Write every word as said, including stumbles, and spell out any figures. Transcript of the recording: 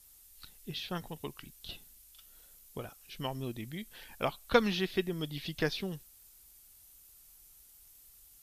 et je fais un contrôle-clic. Voilà, je me remets au début. Alors comme j'ai fait des modifications,